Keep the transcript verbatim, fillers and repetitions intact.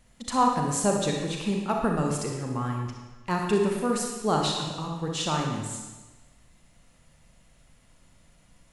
to talk on the subject which came uppermost in her mind after the first flush of awkward shyness.